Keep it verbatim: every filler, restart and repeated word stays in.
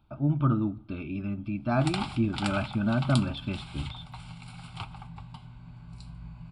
un producte identitari i relacionat amb les festes.